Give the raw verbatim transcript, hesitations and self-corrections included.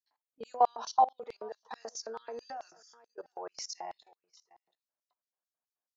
You are holding the person I love, the boy said.